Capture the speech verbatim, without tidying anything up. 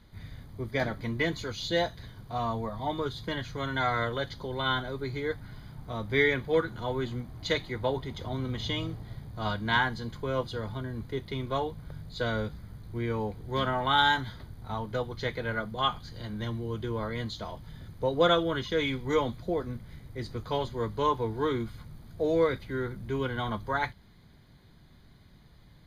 We've got our condenser set. Uh, we're almost finished running our electrical line over here. Uh, very important, always check your voltage on the machine. Uh, nines and twelves are one hundred fifteen volt. So we'll run our line, I'll double check it at our box, and then we'll do our install. But what I want to show you real important is because we're above a roof, or if you're doing it on a bracket,